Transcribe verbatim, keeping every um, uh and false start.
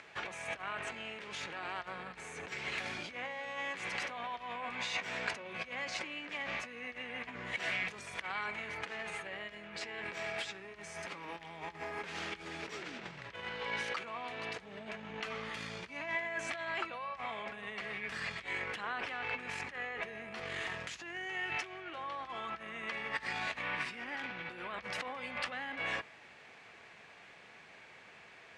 ostatni już raz. Jest ktoś, kto jeśli nie ty, dostanie w prezencie wszystko. W krok tłum nieznajomych, tak jak my wtedy, przytulonych. Wiem, byłam twoim tłem.